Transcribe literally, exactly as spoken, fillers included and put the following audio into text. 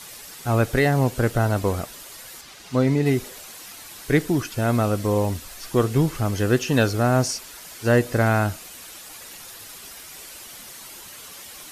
ale priamo pre Pána Boha. Moji milí, pripúšťam, alebo skôr dúfam, že väčšina z vás zajtra